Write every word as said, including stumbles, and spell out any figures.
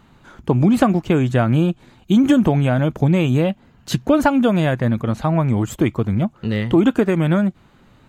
또 문희상 국회의장이 인준 동의안을 본회의에 직권 상정해야 되는 그런 상황이 올 수도 있거든요. 네. 또 이렇게 되면은